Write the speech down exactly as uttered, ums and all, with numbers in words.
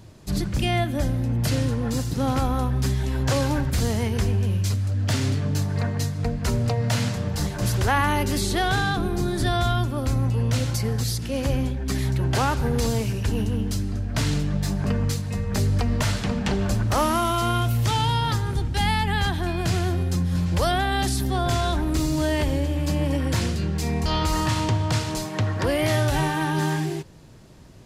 Together to applaud or pray. It's like the show's over, but we're too scared to walk away. All for the better, worse for the way. Will I